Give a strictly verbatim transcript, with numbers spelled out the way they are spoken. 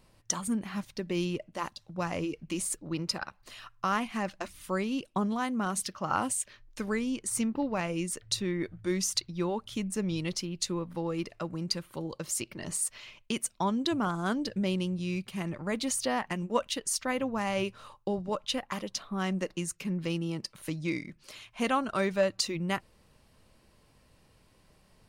doesn't have to be that way this winter. I have a free online masterclass, three simple ways to boost your kids' immunity to avoid a winter full of sickness. It's on demand, meaning you can register and watch it straight away or watch it at a time that is convenient for you. Head on over to nat